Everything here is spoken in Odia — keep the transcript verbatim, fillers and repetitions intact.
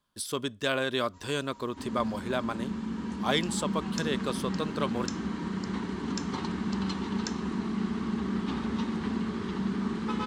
ବିଶ୍ୱବିଦ୍ୟାଳୟରେ ଅଧ୍ୟୟନ କରୁଥିବା ମହିଳାମାନେ ଆଇନ ସପକ୍ଷରେ ଏକ ସ୍ୱତନ୍ତ୍ର ମୋର୍ଚ୍ଚା